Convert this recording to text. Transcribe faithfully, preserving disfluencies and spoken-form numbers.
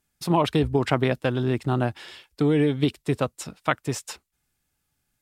som har skrivbordsarbete eller liknande, då är det viktigt att faktiskt